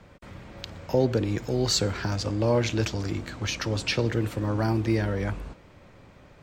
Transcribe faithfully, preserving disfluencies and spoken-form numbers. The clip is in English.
Albany also has a large Little League which draws children from around the area.